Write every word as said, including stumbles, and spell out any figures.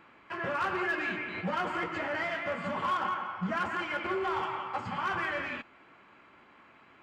अभी नबी वहां से चेहरे पर सुहा या सैयदुल्लाह अस्हाब नबी